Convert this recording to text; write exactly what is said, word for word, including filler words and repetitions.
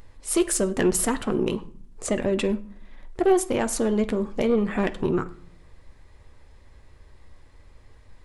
Six of them sat on me, said Ojo, but as they are so little, they didn't hurt me much.